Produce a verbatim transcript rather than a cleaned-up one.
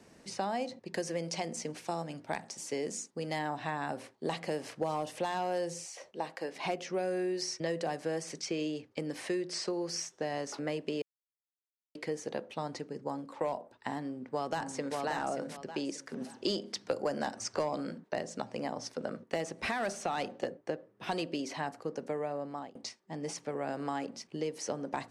side. Because of intensive farming practices, we now have lack of wildflowers, lack of hedgerows, no diversity in the food source. There's maybe acres that are planted with one crop, and while that's in while flower, that's in, the bees can flower. eat, but when that's gone, there's nothing else for them. There's a parasite that the honeybees have called the varroa mite, and this varroa mite lives on the back